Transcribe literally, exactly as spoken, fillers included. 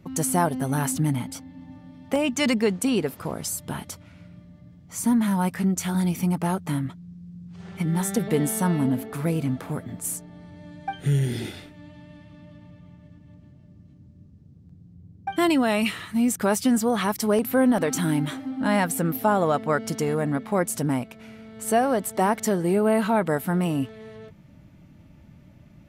helped us out at the last minute. They did a good deed, of course, but somehow I couldn't tell anything about them. It must have been someone of great importance. Anyway, these questions will have to wait for another time. I have some follow-up work to do and reports to make. So it's back to Liyue Harbor for me.